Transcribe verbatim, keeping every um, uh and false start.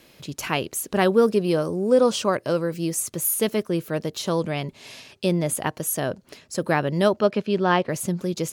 types, but I will give you a little short overview specifically for the children in this episode. So grab a notebook if you'd like, or simply just